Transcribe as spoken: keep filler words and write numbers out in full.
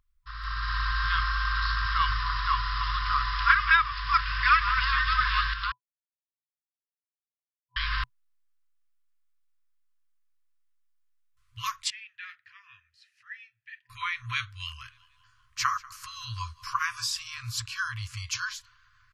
Blockchain dot com's free Bitcoin web wallet, chock full of privacy and security features,